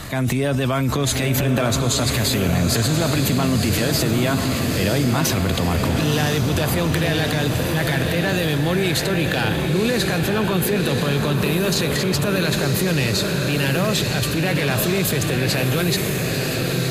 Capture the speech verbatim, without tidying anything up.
Cantidad de bancos que hay frente a las costas castellonenses. Esa es la principal noticia de este día, pero hay más, Alberto Marco. La Diputación crea la, la cartera de memoria histórica. Nules cancela un concierto por el contenido sexista de las canciones. Vinaròs aspira a que la Fira y Festes de Sant Joan